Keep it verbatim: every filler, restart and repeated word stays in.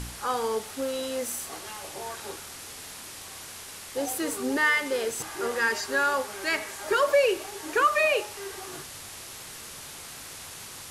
Oh, please. This is madness. Oh gosh, no. Kofi! Kofi!